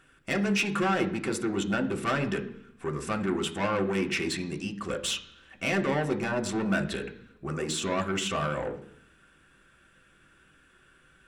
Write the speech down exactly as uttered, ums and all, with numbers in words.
And then she cried because there was none to find it, for the thunder was far away chasing the eclipse, and all the gods lamented when they saw her sorrow.